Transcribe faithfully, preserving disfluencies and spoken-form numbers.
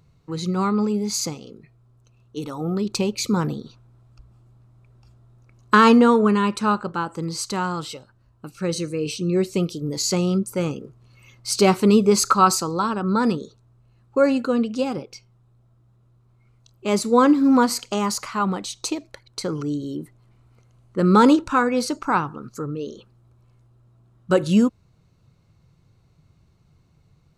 was normally the same. It only takes money. I know when I talk about the nostalgia of preservation, you're thinking the same thing. Stephanie, this costs a lot of money. Where are you going to get it? As one who must ask how much tip to leave, the money part is a problem for me. But you